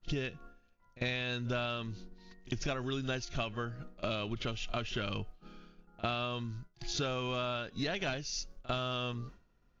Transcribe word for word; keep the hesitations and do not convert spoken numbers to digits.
kit, and um, it's got a really nice cover, uh, which I'll, sh I'll show. Um, so uh, yeah, guys. Um,